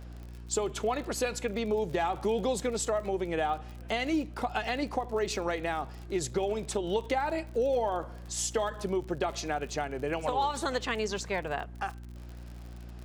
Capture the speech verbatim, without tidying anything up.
So twenty percent is going to be moved out. Google's going to start moving it out. Any uh, any corporation right now is going to look at it or start to move production out of China. They don't want to. So all of a sudden the Chinese are scared of that. Uh,